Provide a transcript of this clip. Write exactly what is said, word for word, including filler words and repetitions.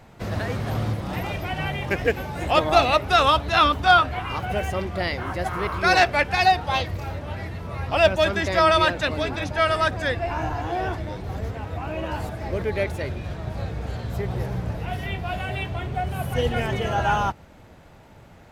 Up them, up them, up them, up them. After some time, just wait. Tale, tale, pai. Ole, পঁয়ত্রিশ টা ওরা বাচ্চা, পঁয়ত্রিশ টা ওরা বাচ্চা. Go to that side. Sit there. Same আছে দাদা.